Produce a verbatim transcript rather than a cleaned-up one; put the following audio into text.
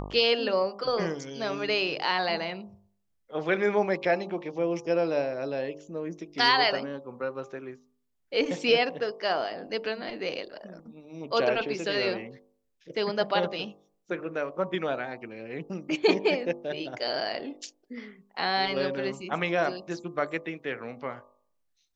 Qué loco. No, hombre, Alarán. O fue el mismo mecánico que fue a buscar a la, a la ex, ¿no viste? Que llegó Alarán. también a comprar pasteles. Es cierto, cabal. De pronto es de él. ¿verdad? Muchacho, Otro episodio. Segunda parte. Segunda, continuará, creo. Sí, cabal. Ay, bueno, no, pero sí. Amiga, sí. disculpa que te interrumpa.